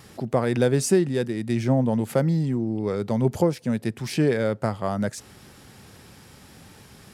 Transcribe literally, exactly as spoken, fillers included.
Vous parlez de l'A V C, il y a des, des gens dans nos familles ou euh, dans nos proches qui ont été touchés euh, par un accident.